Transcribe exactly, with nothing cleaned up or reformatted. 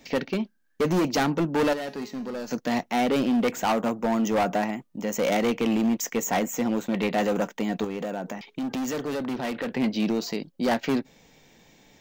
करके। यदि एग्जाम्पल बोला जाए तो इसमें बोला जा सकता है array index out of bound जो आता है, जैसे एरे के लिमिट्स के साइज से हम उसमें डेटा जब रखते हैं तो एरर आता है। इंटीजर को जब डिवाइड करते हैं जीरो से, या फिर